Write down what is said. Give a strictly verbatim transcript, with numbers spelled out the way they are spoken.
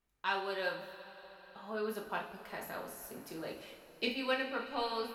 I would've oh, it was a podcast I was listening to, like, if you wanna propose